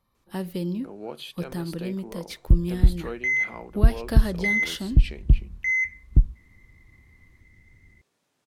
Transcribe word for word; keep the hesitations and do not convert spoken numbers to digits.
Avenue, otambule mita kumi ana. Washikaha Junction,